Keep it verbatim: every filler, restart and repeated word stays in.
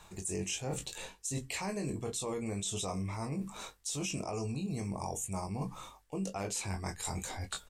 Gesellschaft sieht keinen überzeugenden Zusammenhang zwischen Aluminiumaufnahme und Alzheimer-Krankheit.